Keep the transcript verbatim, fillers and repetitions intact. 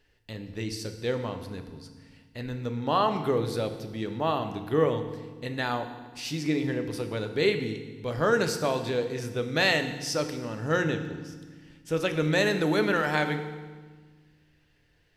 and they suck their mom's nipples. And then the mom grows up to be a mom, the girl, and now she's getting her nipples sucked by the baby, but her nostalgia is the men sucking on her nipples. So it's like the men and the women are having